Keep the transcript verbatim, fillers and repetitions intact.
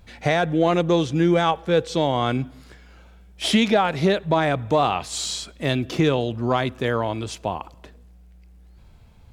had one of those new outfits on. She got hit by a bus and killed right there on the spot.